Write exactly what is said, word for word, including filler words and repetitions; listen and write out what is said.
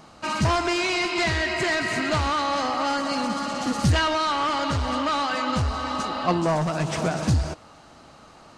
Allahu Ekber.